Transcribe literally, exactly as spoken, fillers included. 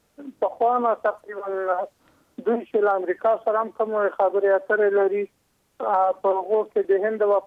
په خوانه تقریبا دوی چې امریکا سره هم کوم خبرې اترې لري په هغه کې د هند او